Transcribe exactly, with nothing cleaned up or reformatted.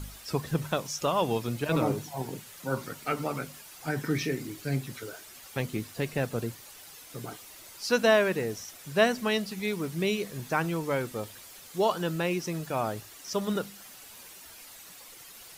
talking about Star Wars and Jedi. Oh, perfect. I love it. I appreciate you. Thank you for that. Thank you. Take care, buddy. Bye-bye. So there it is. There's my interview with me and Daniel Roebuck. What an amazing guy. Someone that